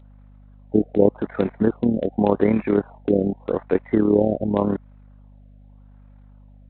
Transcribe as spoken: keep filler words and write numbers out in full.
This led to transmission of more dangerous strains of bacteria among